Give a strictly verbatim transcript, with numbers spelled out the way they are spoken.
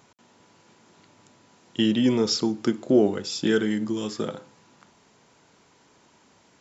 ирина салтыкова серые глаза